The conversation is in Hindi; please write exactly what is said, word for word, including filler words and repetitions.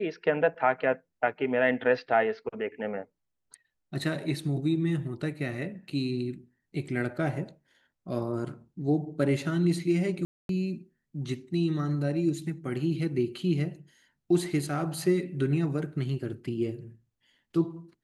कि इसके अंदर था क्या, ताकि मेरा इंटरेस्ट आए इसको देखने में। अच्छा, इस मूवी में होता क्या है कि एक लड़का है और वो परेशान इसलिए है क्योंकि जितनी ईमानदारी उसने पढ़ी है, देखी है, उस हिसाब से दुनिया वर्क नहीं करती है। तो